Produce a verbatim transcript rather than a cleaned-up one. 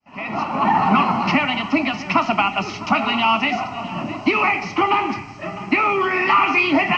Not caring a tinker's cuss about the struggling artist. You excrement! You lousy hitter!